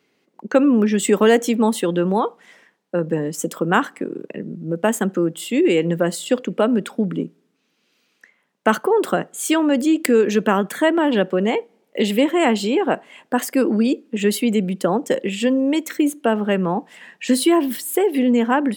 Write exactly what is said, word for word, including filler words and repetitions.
comme je suis relativement sûre de moi, euh, ben, cette remarque, elle me passe un peu au-dessus et elle ne va surtout pas me troubler. Par contre, si on me dit que je parle très mal japonais, je vais réagir parce que oui, je suis débutante, je ne maîtrise pas vraiment, je suis assez vulnérable